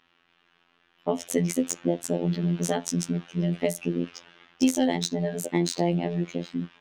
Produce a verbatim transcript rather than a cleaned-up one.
Oft sind die Sitzplätze unter den Besatzungsmitgliedern festgelegt. Dies soll ein schnelleres Einsteigen ermöglichen.